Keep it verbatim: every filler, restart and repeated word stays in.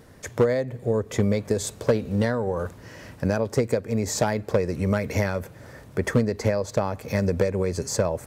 bread or to make this plate narrower, and that'll take up any side play that you might have between the tailstock and the bedways itself.